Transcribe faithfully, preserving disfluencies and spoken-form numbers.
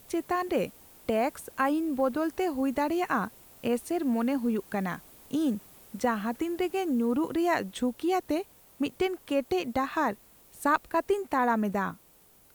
ᱪᱮᱛᱟᱱ ᱨᱮ ᱴᱮᱠᱥ ᱟᱹᱭᱤᱱ ᱵᱚᱫᱚᱞᱛᱮ ᱦᱩᱭ ᱫᱟᱲᱮᱭᱟᱜᱼᱟ ᱮᱥᱮᱨ ᱢᱚᱱᱮ ᱦᱩᱭᱩᱜ ᱠᱟᱱᱟ ᱾ ᱤᱧ ᱡᱟᱦᱟᱸᱛᱤᱱ ᱨᱮᱜᱮ ᱧᱩᱨᱩᱜ ᱨᱮᱭᱟᱜ ᱡᱷᱩᱸᱠᱤ ᱟᱛᱮ ᱢᱤᱫᱴᱟᱝ ᱠᱮᱴᱮᱡ ᱰᱟᱦᱟᱨ ᱥᱟᱵ ᱠᱟᱛᱮᱧ ᱛᱟᱲᱟᱢ ᱮᱫᱟ ᱾